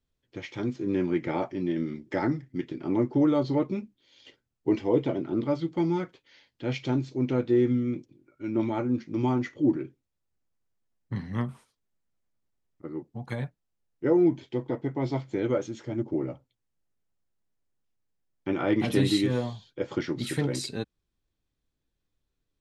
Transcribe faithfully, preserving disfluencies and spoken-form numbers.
Da stand es in dem Regal, in dem Gang mit den anderen Cola-Sorten. Und heute ein anderer Supermarkt, da stand es unter dem äh, normalen, normalen Sprudel. Mhm. Also, Okay. ja gut, Doktor Pepper sagt selber, es ist keine Cola. Ein Also ich, äh, eigenständiges ich finde, Erfrischungsgetränk. äh,